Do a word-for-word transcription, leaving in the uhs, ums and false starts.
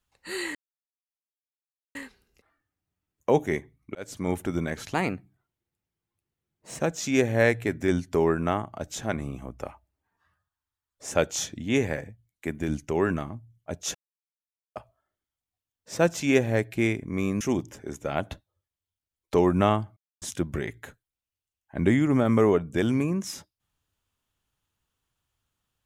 Okay, let's move to the next line. सच ये है कि दिल तोड़ना अच्छा नहीं होता. सच ये है कि दिल तोड़ना अच्छा. सच ये है कि means truth is that. तोड़ना is to break. And do you remember what dil means?